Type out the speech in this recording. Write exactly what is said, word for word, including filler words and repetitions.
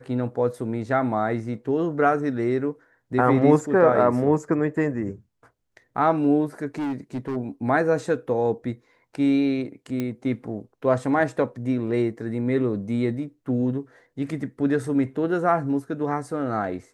que não pode sumir jamais e todo brasileiro A deveria escutar música, a isso. música não entendi. A música que, que tu mais acha top, que, que tipo, tu acha mais top de letra, de melodia, de tudo, e que tipo, podia sumir todas as músicas do Racionais.